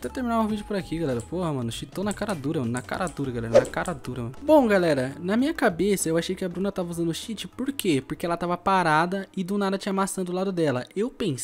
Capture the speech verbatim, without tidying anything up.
Até terminar o vídeo por aqui, galera. Porra, mano, cheatou na cara dura, mano. Na cara dura, galera. Na cara dura, mano. Bom, galera, na minha cabeça eu achei que a Bruna tava usando cheat. Por quê? Porque ela tava parada e do nada tinha maçã do lado dela. Eu pensei